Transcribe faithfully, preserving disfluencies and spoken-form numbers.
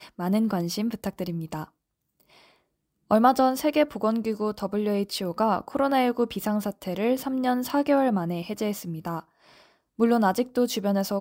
많은 관심 부탁드립니다. 얼마 전 세계보건기구 더블유에이치오가 코로나십구 비상사태를 삼 년 사 개월 만에 해제했습니다. 물론 아직도 주변에서